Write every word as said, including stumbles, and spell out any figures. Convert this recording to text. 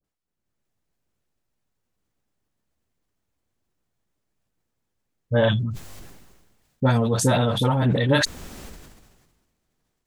فاهم. فاهم. بس لا، انا بصراحه الرياكشن